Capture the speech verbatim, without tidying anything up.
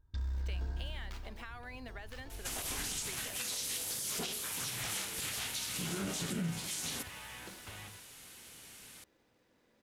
And empowering the residents of the region.